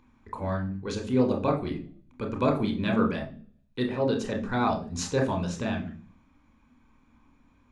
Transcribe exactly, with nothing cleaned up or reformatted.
corn was a field of buckwheat, but the buckwheat never bent. It held its head proud and stiff on the stem.